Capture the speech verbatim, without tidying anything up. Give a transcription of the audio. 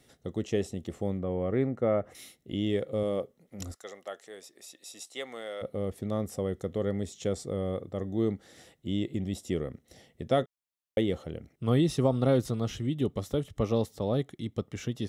как участники фондового рынка и, скажем так, системы финансовой, в которой мы сейчас торгуем и инвестируем. Итак, поехали. Но если вам нравится наше видео, поставьте, пожалуйста, лайк и подпишитесь